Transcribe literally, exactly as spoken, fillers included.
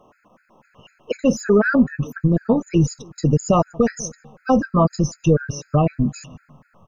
It is surrounded from the northeast to the southwest by the Montes Jurez Range.